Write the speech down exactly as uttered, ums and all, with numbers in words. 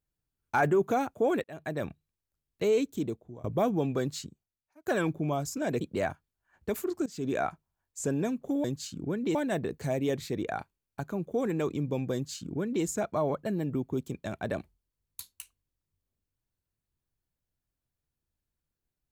A doka kowane ɗan adam ɗaya yake da kowa babu bambanci, hakanan kuma suna da haƙƙi ɗaya ta fuskar shari'a, sannan kowanne wanda ya na da kariyar shari'a a kan kowane nau'in bambanci wanda ya saɓa wa waɗannan dokokin ɗan adam.